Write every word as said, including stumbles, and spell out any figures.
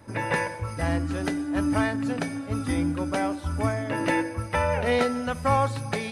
Dancing and prancing in Jingle Bell Square in the frosty